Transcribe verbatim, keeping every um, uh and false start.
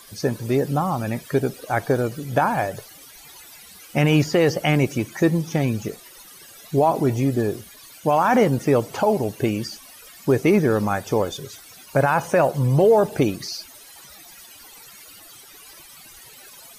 sent to Vietnam, and it could have, I could have died. And he says, and if you couldn't change it, what would you do? Well, I didn't feel total peace with either of my choices, but I felt more peace